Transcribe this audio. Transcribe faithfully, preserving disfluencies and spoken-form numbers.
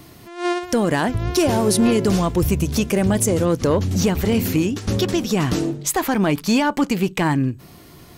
Τώρα και άοσμη εντομοαποθητική κρέμα Τσερότο για βρέφη και παιδιά. Στα φαρμακεία από τη Vican.